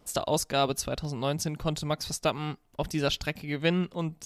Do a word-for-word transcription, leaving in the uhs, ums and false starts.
Letzte Ausgabe zwanzig neunzehn konnte Max Verstappen auf dieser Strecke gewinnen und